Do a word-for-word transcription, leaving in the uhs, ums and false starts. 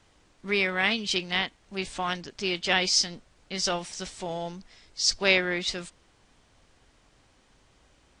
rearranging that, we find that the adjacent is of the form square root of